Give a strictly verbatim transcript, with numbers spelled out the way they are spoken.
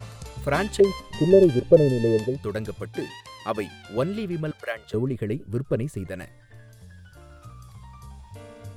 Franchise சில்லறை விற்பனை நிலையங்கள் தொடங்கப்பட்டு அவை ஒன்லி விமல் பிராண்ட் ஜவுளிகளை விற்பனை செய்தன.